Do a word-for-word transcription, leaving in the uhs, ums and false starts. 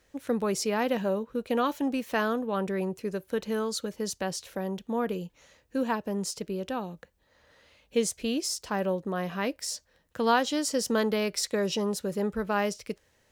from Boise, Idaho, who can often be found wandering through the foothills with his best friend Morty, who happens to be a dog. His piece, titled My Hikes, collages his Monday excursions with improvised guitar